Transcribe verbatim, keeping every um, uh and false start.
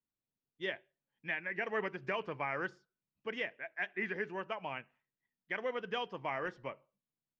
Yeah. Now, now you got to worry about this Delta virus. But yeah, that, that, these are his words, not mine. Got to worry about the Delta virus, but